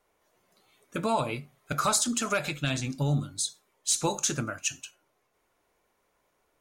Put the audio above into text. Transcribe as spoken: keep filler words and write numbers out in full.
The boy, accustomed to recognizing omens, spoke to the merchant.